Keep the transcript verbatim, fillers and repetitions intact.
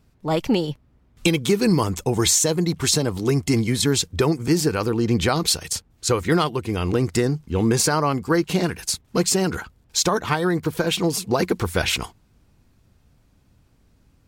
like me. In a given month, over seventy percent of LinkedIn users don't visit other leading job sites. So if you're not looking on LinkedIn, you'll miss out on great candidates like Sandra. Start hiring professionals like a professional.